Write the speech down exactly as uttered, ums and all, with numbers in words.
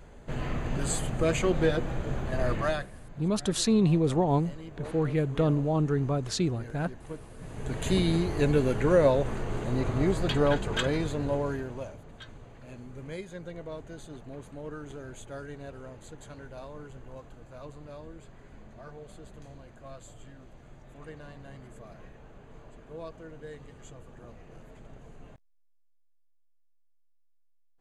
This special bit in our bracket. He must have seen he was wrong before he had done wandering by the sea like that. You put the key into the drill, and you can use the drill to raise and lower your lift. And the amazing thing about this is most motors are starting at around six hundred dollars and go up to one thousand dollars. Our whole system only costs you forty-nine ninety-five. So go out there today and get yourself a drill.